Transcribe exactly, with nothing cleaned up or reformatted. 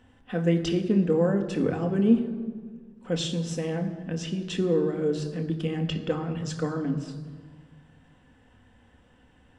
"Have they taken Dora to Albany?" questioned Sam as he too arose and began to don his garments.